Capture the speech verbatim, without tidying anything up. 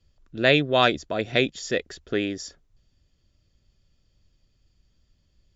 Lay white by H six, please.